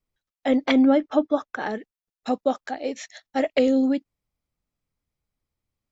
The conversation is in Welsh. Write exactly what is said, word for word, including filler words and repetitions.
Yn enwau poblogaidd, yr aelwyd